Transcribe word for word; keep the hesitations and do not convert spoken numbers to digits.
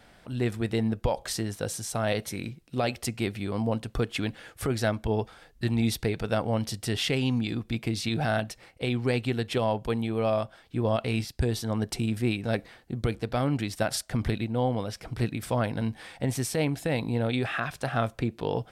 live within the boxes that society like to give you and want to put you in. For example, the newspaper that wanted to shame you because you had a regular job when you are you are a person on the T V. Like, you break the boundaries. That's completely normal. That's completely fine. And and it's the same thing. You know, you have to have people